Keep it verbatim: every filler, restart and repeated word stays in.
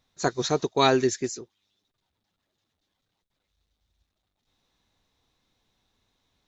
Gauzak gozatuko ahal dizkizu.